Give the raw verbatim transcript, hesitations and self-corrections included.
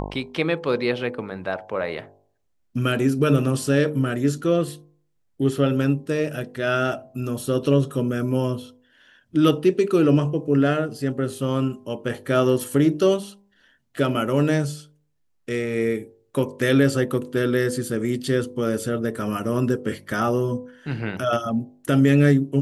¿Qué, qué me podrías recomendar por allá? Maris, bueno, no sé, mariscos, usualmente acá nosotros comemos lo típico y lo más popular siempre son o pescados fritos, camarones, eh, cócteles, hay cócteles y ceviches, puede ser de camarón, de pescado. Ujú. Ah, también hay